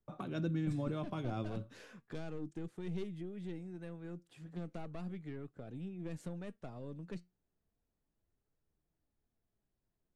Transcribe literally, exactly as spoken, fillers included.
Apagar da minha memória eu apagava. Cara, o teu foi Hey Jude ainda, né? O meu tive que cantar Barbie Girl, cara, em versão metal. Eu nunca